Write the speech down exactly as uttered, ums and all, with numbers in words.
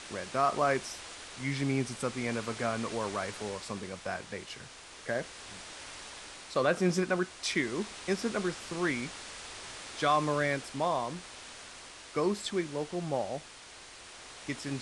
Red dot lights usually means it's at the end of a gun or a rifle or something of that nature. Okay? So that's incident number two. Incident number three, Ja Morant's mom goes to a local mall, gets into